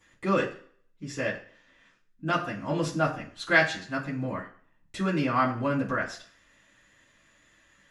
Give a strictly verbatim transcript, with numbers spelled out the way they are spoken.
Good, he said. Nothing, almost nothing. Scratches, nothing more. Two in the arm and one in the breast.